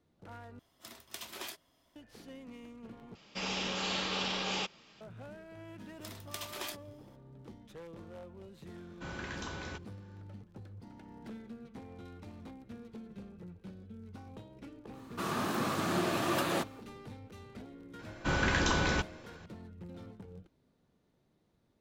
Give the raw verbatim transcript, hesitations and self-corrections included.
Singing, I heard it fall till that was you.